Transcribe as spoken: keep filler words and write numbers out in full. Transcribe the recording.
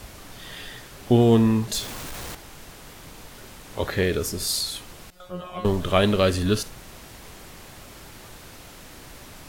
Und okay, das ist, keine Ahnung, dreiunddreißig Listen.